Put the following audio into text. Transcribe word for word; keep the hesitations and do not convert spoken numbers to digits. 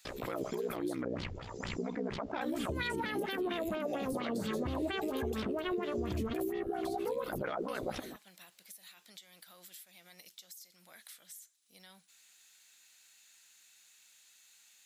Fue el ocho de noviembre. ¿Cómo que le pasa algo? No. Pero algo le pasa. Happened, Pat, because it happened during COVID for him and it just didn't work for us, you know.